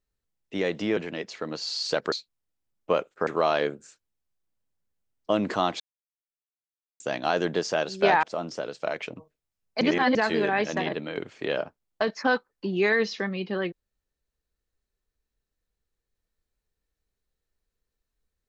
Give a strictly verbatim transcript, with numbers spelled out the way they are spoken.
the idea originates from a separate but derived unconscious thing, either dissatisfaction yeah. or unsatisfaction. It just not exactly what I said. I need to move. Yeah. It took years for me to like